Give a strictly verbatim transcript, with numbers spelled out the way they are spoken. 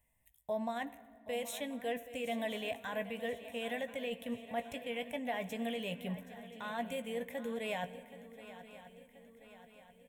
Oman, Persian Gulf തീരങ്ങളിലെ അറബികൾ കേരളത്തിലേക്കും മറ്റ് കിഴക്കൻ രാജ്യങ്ങളിലേക്കും ആദ്യ ദീർഘദൂര യാത്ര